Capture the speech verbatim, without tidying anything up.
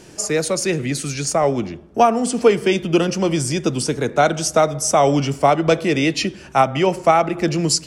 acesso a serviços de saúde. O anúncio foi feito durante uma visita do secretário de Estado de Saúde, Fábio Baccherete, à biofábrica de Mosquito